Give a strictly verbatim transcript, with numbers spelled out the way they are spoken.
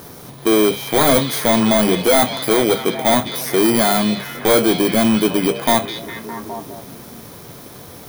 the slugs on my adapter with epoxy and threaded it into the epoxy.